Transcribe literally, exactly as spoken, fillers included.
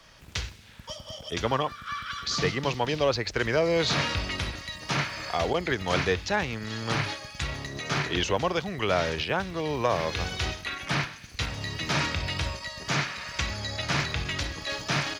Y cómo no, seguimos moviendo las extremidades a buen ritmo. El de Time y su amor de jungla, Jungle Love.